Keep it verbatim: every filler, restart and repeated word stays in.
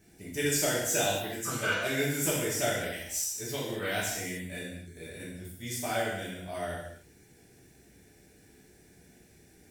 It did it start itself, or did somebody, I mean, did somebody start it, I guess, is what we were asking, and, and these firemen are